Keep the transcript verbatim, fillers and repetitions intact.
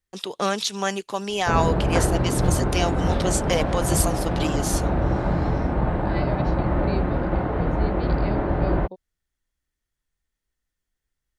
Antimanicomial, eu queria saber se você tem alguma posi eh, posição sobre isso. Ah, eu acho incrível, inclusive eu eu